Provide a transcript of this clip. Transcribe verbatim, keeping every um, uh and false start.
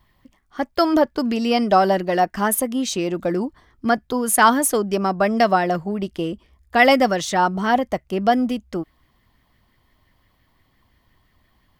ಹತ್ತೊಂಬತ್ತು ಬಿಲಿಯನ್ ಡಾಲರ್ಗಳ ಖಾಸಗಿ ಷೇರುಗಳು ಮತ್ತು ಸಾಹಸೋದ್ಯಮ ಬಂಡವಾಳ ಹೂಡಿಕೆ ಕಳೆದ ವರ್ಷ ಭಾರತಕ್ಕೆ ಬಂದಿತ್ತು.